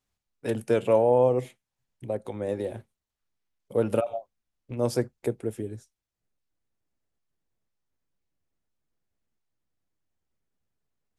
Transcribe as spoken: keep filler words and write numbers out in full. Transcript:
El terror, la comedia o el drama. No sé qué prefieres.